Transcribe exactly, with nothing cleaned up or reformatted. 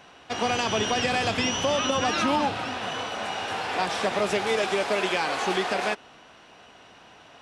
Ancora Napoli, Quagliarella fino in fondo, va giù, lascia proseguire il direttore di gara sull'intervento.